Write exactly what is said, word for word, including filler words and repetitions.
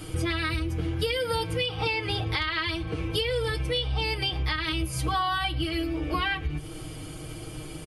Times you looked me in the eye, you looked me in the eye and swore you were